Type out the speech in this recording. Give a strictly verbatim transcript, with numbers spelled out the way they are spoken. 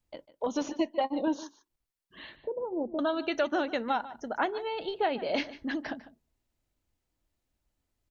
えおすすめってあります？これはもう大人向けっちゃ大人向けど、まあ、ちょっとアニメ以外で、なんか、